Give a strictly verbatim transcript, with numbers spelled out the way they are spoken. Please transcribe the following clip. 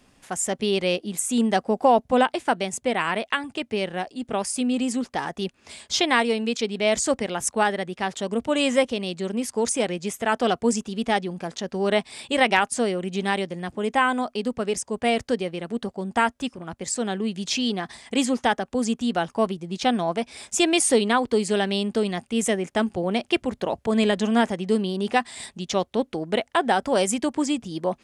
Fa sapere il sindaco Coppola e fa ben sperare anche per i prossimi risultati. Scenario invece diverso per la squadra di calcio agropolese che nei giorni scorsi ha registrato la positività di un calciatore. Il ragazzo è originario del napoletano e dopo aver scoperto di aver avuto contatti con una persona a lui vicina risultata positiva al covid diciannove si è messo in autoisolamento in attesa del tampone che purtroppo nella giornata di domenica diciotto ottobre ha dato esito positivo.